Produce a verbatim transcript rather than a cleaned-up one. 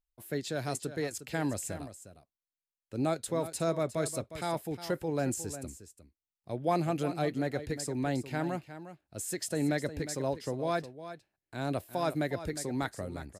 feature has to be its camera setup. The Note twelve Turbo boasts a powerful triple lens system, a one hundred eight megapixel main camera, a sixteen megapixel ultra-wide, and a five megapixel macro lens.